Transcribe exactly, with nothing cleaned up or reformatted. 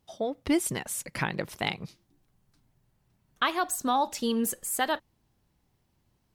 whole business kind of thing. I help small teams set up